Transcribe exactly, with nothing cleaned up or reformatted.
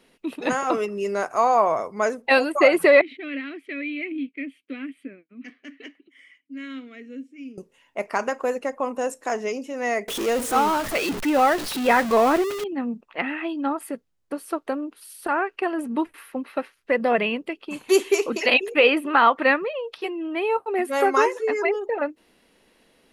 Não, menina, ó, mas Eu não sei se eu ia chorar ou se eu ia rir com a situação. Não, mas assim, é cada coisa que acontece com a gente, né? Aqui, assim. Nossa, e pior que agora, menina. Ai, nossa, eu tô soltando só aquelas bufunfas fedorentas que o trem fez mal pra mim, que nem eu mesmo Já tô imagino. aguentando.